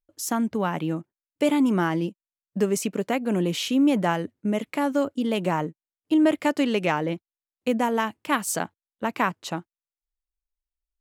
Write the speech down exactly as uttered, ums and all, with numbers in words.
santuario per animali, dove si proteggono le scimmie dal mercado ilegal, il mercato illegale, e dalla caza, la caccia.